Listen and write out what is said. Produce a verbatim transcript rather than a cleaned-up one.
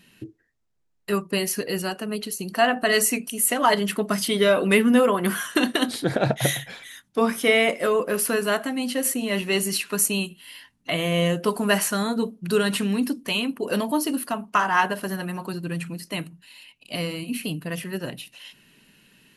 Eu penso exatamente assim. Cara, parece que, sei lá, a gente compartilha o mesmo neurônio. Porque eu, eu sou exatamente assim. Às vezes, tipo assim, é, eu tô conversando durante muito tempo, eu não consigo ficar parada fazendo a mesma coisa durante muito tempo. É, enfim, hiperatividade.